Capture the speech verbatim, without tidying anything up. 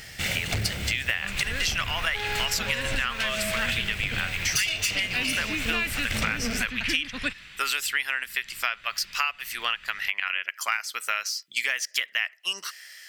able to do that. In addition to all that, you also get the downloads for the P W Howdy training manuals that we build for the classes that we teach. Those are three hundred fifty-five bucks a pop if you want to come hang out at a class with us. You guys get that include